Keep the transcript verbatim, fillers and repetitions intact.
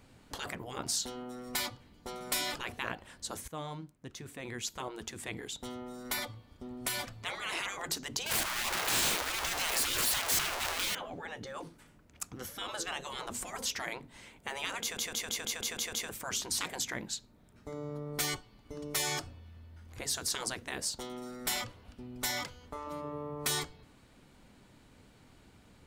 pluck it once, like that. So thumb, the two fingers, thumb, the two fingers. Then we're gonna head over to the D. Now what we're gonna do, the thumb is gonna go on the fourth string, and the other two, two, two, two, two, two, two, two, first and second strings. Okay, so it sounds like this.